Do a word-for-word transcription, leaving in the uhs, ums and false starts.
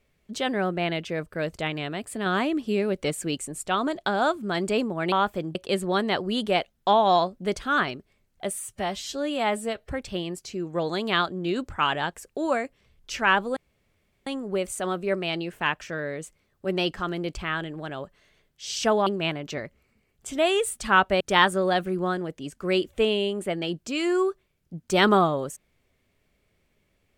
General Manager of Growth Dynamics, and I am here with this week's installment of Monday Morning Off, and is one that we get all the time, especially as it pertains to rolling out new products or traveling with some of your manufacturers when they come into town and want to show off manager. Today's topic, dazzle everyone with these great things, and they do demos.